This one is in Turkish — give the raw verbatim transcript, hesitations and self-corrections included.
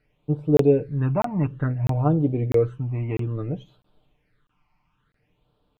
Ayrıntıları neden netten herhangi biri görsün diye yayınlanır?